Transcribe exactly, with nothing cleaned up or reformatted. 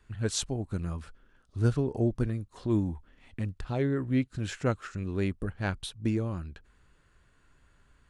has spoken of, little opening clue, entire reconstruction lay perhaps beyond.